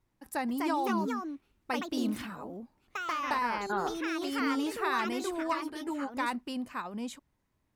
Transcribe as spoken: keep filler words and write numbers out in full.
จะนิยมไปปีนเขาแต่มีขามีขาในช่วงฤดูการปีนเขาในช่วง